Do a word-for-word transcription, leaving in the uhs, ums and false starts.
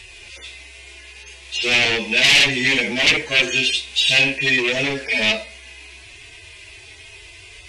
So now you get a great purchase, send P D F out.